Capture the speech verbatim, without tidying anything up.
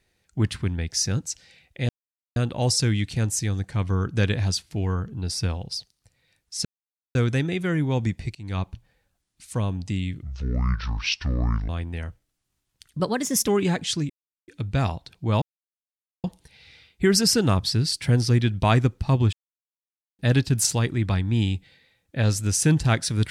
which would make sense. And, and also you can see on the cover that it has four nacelles. So, so they may very well be picking up from the Voyager storyline there. But what is the story actually about? Well, here's a synopsis translated by the publisher, edited slightly by me, as the syntax of the